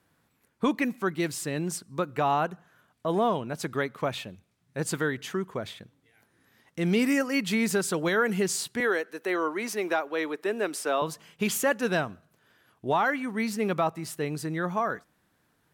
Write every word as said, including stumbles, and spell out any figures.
Who can forgive sins but God alone? That's a great question. That's a very true question. Yeah. Immediately, Jesus, aware in his spirit that they were reasoning that way within themselves, he said to them, "Why are you reasoning about these things in your heart?